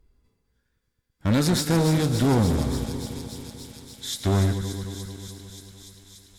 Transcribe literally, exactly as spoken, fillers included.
Она застала ее дома, стоя